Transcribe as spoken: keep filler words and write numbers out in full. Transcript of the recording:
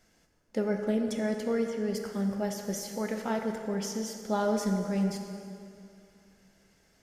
The reclaimed territory through his conquest was fortified with horses, plows, and grain.